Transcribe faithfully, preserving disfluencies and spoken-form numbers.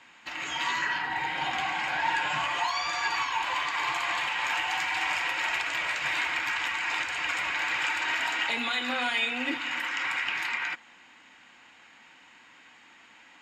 In my mind,